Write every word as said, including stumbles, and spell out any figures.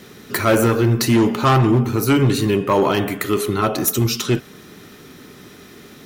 Kaiserin Theophanu persönlich in den Bau eingegriffen hat, ist umstritten.